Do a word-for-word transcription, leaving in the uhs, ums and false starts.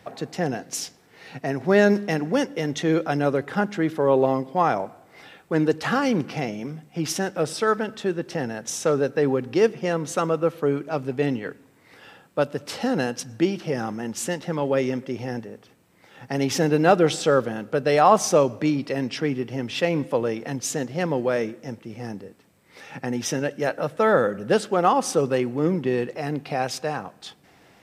to tenants, and when and went into another country for a long while. When the time came, he sent a servant to the tenants so that they would give him some of the fruit of the vineyard. But the tenants beat him and sent him away empty-handed. And he sent another servant, but they also beat and treated him shamefully and sent him away empty-handed. And he sent yet a third. This one also they wounded and cast out.